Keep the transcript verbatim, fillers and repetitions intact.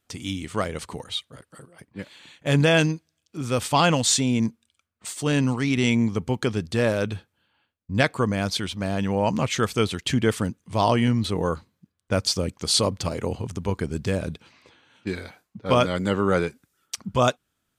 to Eve. Right, of course. Right, right, right. Yeah. And then the final scene, Flynn reading the Book of the Dead, Necromancer's Manual. I'm not sure if those are two different volumes or that's like the subtitle of the Book of the Dead. Yeah, but I never read it. But